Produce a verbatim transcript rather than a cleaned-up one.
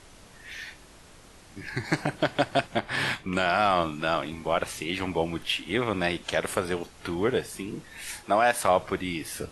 Não, não, embora seja um bom motivo, né? E quero fazer o tour, assim, não é só por isso.